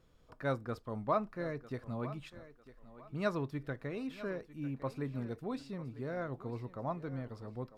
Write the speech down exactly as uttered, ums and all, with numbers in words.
Подкаст Газпромбанка «Технологично». Меня зовут Виктор Корейша, и последние лет восемь я руковожу командами разработки